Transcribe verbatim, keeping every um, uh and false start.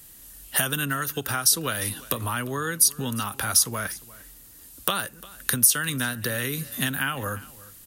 Heaven and earth will pass away, but my words will not pass away. But concerning that day and hour,